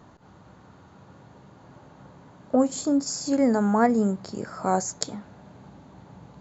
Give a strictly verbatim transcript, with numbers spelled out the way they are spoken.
очень сильно маленькие хаски